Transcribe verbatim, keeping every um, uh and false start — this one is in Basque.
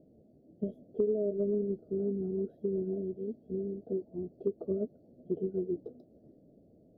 Estilo erromanikoa nagusi bada ere, elementu gotikoak ere baditu.